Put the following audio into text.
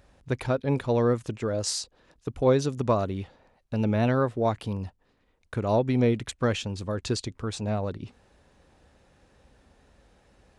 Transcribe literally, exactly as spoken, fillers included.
The cut and color of the dress, the poise of the body, and the manner of walking could all be made expressions of artistic personality.